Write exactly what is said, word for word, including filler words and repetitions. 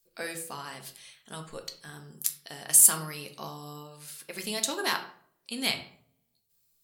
oh five, and I'll put um, a summary of everything I talk about in there.